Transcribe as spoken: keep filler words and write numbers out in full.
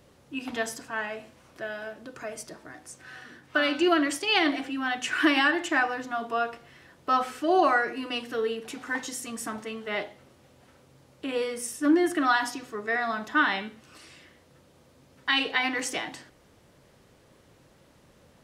you can justify the, the price difference. But I do understand if you want to try out a traveler's notebook before you make the leap to purchasing something that is something that's going to last you for a very long time, I, I understand.